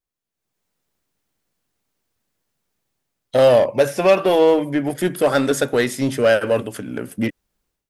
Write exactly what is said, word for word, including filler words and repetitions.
اه بس برضه بيبقوا فيه بتوع هندسه كويسين شويه برضه في ال... في